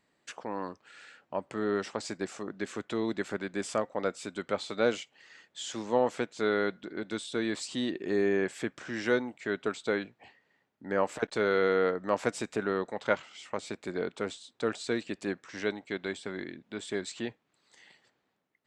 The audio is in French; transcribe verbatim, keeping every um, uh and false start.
Je crois, un peu, je crois que c'est des, pho- des photos ou des fois des dessins qu'on a de ces deux personnages. Souvent, en fait, euh, D- Dostoïevski est fait plus jeune que Tolstoï. Mais en fait, euh, mais en fait, c'était le contraire. Je crois que c'était euh, Tol- Tolstoï qui était plus jeune que Dostoï- Dostoïevski.